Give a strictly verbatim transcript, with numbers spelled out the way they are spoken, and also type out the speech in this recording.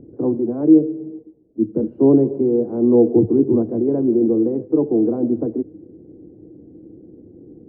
straordinarie di persone che hanno costruito una carriera vivendo all'estero con grandi sacrifici.